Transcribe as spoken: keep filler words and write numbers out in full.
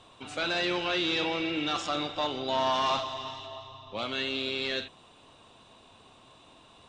فليغيرن خلق الله ومن يت